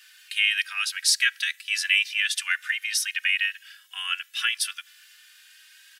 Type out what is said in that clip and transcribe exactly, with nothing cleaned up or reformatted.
aka the Cosmic Skeptic. He's an atheist who I previously debated on Pints with a...